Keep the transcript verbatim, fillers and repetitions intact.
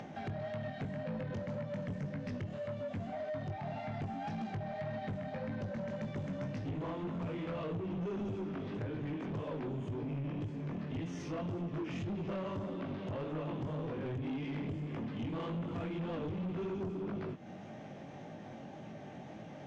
Helva olsun, İslam'ın dışında arama beni, iman kaynağındır.